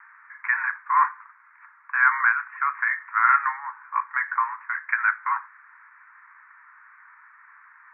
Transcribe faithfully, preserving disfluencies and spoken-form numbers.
Trykke nedpå. Det er meldt så sykt vær nå at vi kan trykke nedpå.